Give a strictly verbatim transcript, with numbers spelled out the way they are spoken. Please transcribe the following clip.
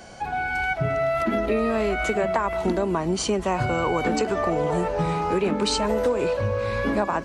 因为这个大棚的门现在和我的这个拱门有点不相对，要把